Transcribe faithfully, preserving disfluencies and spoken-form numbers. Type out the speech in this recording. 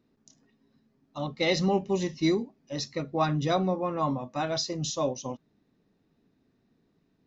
El que és molt positiu és que quan Jaume Bonhome paga cent sous als